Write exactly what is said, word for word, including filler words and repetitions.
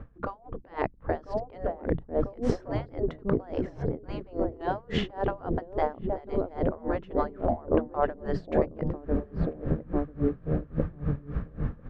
gold back pressed inward, it slid into place, leaving no shadow of a doubt that it had originally formed part of this trinket.